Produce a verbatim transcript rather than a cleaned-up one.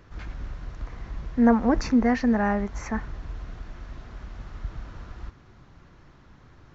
нам очень даже нравится